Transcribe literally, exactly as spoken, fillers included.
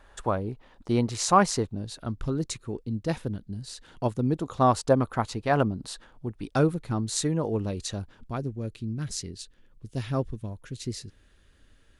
This way, the indecisiveness and political indefiniteness of the middle-class democratic elements would be overcome sooner or later by the working masses with the help of our criticism.